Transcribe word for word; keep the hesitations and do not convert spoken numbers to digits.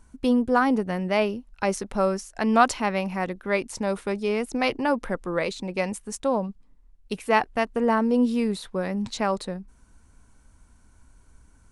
being blinder than they, I suppose, and not having had a great snow for years, made no preparation against the storm, except that the lambing ewes were in shelter.